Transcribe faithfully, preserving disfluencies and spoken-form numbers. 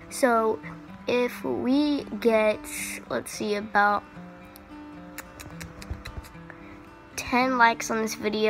So if we get, let's see, about ten likes on this video,